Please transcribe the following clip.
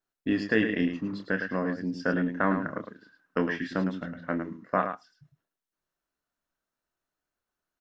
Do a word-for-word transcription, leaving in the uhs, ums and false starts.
The estate agent specialised in selling townhouses, though she sometimes handled flats.